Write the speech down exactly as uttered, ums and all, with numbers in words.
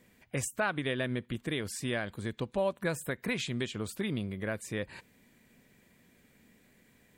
È stabile l'emme pi tre, ossia il cosiddetto podcast, cresce invece lo streaming grazie